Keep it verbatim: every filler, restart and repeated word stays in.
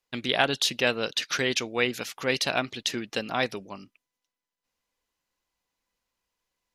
can be added together to create a wave of greater amplitude than either one.